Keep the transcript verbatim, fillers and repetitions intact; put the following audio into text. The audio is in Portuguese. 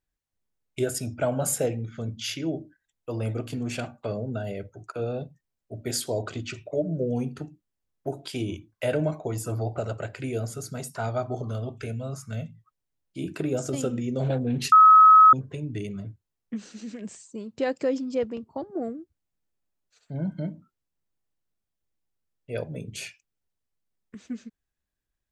E assim, para uma série infantil, eu lembro que no Japão, na época, o pessoal criticou muito porque era uma coisa voltada para crianças, mas estava abordando temas, né, que crianças Sim. ali normalmente não entender, né? Sim, pior que hoje em dia é bem comum. Uhum, realmente.